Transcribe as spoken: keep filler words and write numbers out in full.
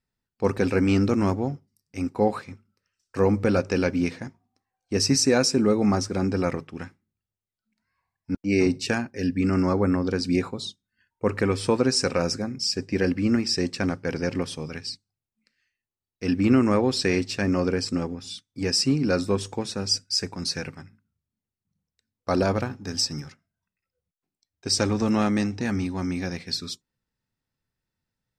porque el remiendo nuevo encoge, rompe la tela vieja, y así se hace luego más grande la rotura. Nadie echa el vino nuevo en odres viejos, porque los odres se rasgan, se tira el vino y se echan a perder los odres. El vino nuevo se echa en odres nuevos, y así las dos cosas se conservan. Palabra del Señor. Te saludo nuevamente, amigo, amiga de Jesús.